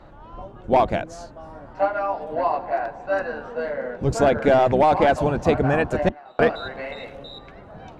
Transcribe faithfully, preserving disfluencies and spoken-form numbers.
Wildcats. Timeout Wildcats. That is there. Looks like uh, the Wildcats want to take a minute to think about it.